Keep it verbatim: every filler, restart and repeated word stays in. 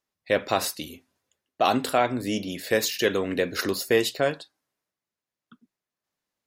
Herr Pasty, beantragen Sie die Feststellung der Beschlussfähigkeit?